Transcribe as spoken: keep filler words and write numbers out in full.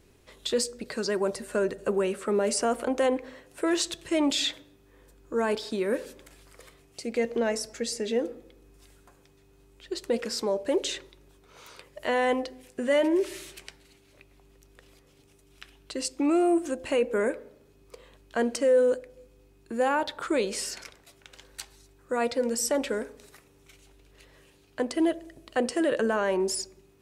just because I want to fold away from myself, and then first pinch right here to get nice precision. Just make a small pinch, and then just move the paper until that crease right in the center, until it, until it aligns